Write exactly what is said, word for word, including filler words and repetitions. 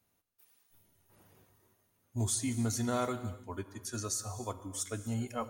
Musí v mezinárodní politice zasahovat důsledněji a účinněji.